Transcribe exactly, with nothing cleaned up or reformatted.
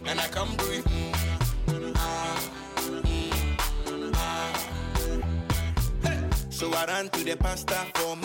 and I come do it. Mm, ah, mm, ah. Hey. So I ran to the pastor for